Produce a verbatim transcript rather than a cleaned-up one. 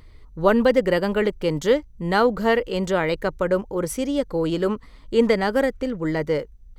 ஒன்பது கிரகங்களுக்கென்று நவ்கர் என்று அழைக்கப்படும் ஒரு சிறிய கோயிலும் இந்த நகரத்தில் உள்ளது.